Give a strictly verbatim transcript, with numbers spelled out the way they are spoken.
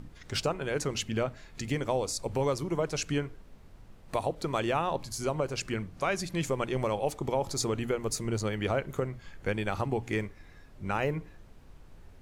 gestandenen älteren Spieler, die gehen raus. Ob Borgasude weiterspielen, behaupte mal ja. Ob die zusammen weiterspielen, weiß ich nicht, weil man irgendwann auch aufgebraucht ist, aber die werden wir zumindest noch irgendwie halten können. Werden die nach Hamburg gehen? Nein.